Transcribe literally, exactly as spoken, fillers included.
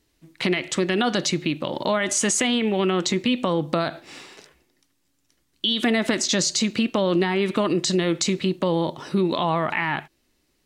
connect with another two people, or it's the same one or two people, but even if it's just two people, now you've gotten to know two people who are at